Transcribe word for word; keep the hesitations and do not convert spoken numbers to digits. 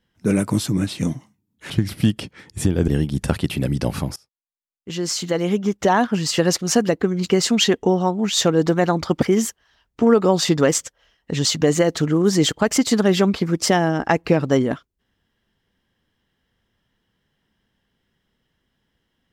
de la consommation. J'explique. C'est Valérie Guittard qui est une amie d'enfance. Je suis Valérie Guittard, je suis responsable de la communication chez Orange sur le domaine entreprise pour le Grand Sud-Ouest. Je suis basée à Toulouse et je crois que c'est une région qui vous tient à cœur d'ailleurs.